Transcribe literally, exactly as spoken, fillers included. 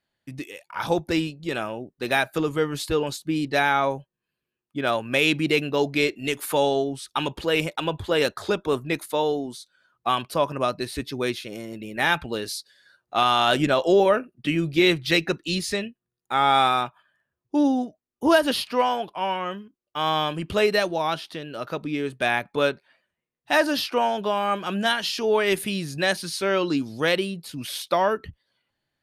I hope they, you know, they got Phillip Rivers still on speed dial. You know, maybe they can go get Nick Foles. I'm gonna play. I'm gonna play a clip of Nick Foles um, talking about this situation in Indianapolis. Uh, you know, or do you give Jacob Eason, uh, who who has a strong arm? Um, he played at Washington a couple years back, but has a strong arm. I'm not sure if he's necessarily ready to start.